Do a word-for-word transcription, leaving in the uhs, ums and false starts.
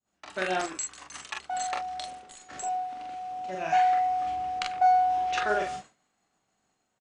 But, um, gonna turn it